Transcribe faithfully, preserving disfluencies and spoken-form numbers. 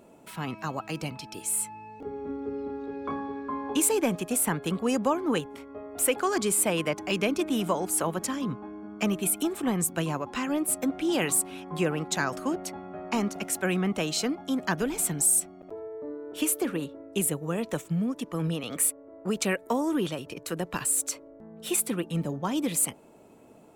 find our identities. Is identity something we are born with? Psychologists say that identity evolves over time, and it is influenced by our parents and peers during childhood and experimentation in adolescence. History is a word of multiple meanings, which are all related to the past. History in the wider sense